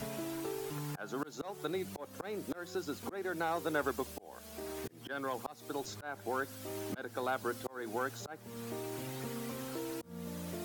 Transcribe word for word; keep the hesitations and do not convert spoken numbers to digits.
As a result, the need for trained nurses is greater now than ever before. In general hospital staff work, medical laboratory work, psych...